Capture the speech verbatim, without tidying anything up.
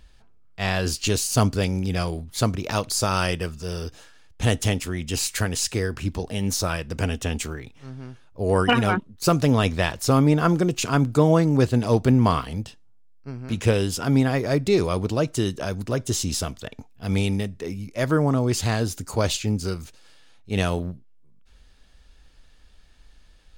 as just something, you know, somebody outside of the penitentiary just trying to scare people inside the penitentiary, mm-hmm. or, you know, something like that. So, I mean, I'm going to, I'm going with an open mind, mm-hmm. because, I mean, I, I do, I would like to, I would like to see something. I mean, it, everyone always has the questions of, you know,